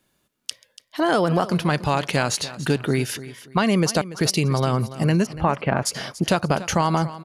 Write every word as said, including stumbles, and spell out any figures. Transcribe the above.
Hello, and welcome to my podcast, Good Grief. My name is Doctor Christine Malone, and in this podcast, we talk about trauma,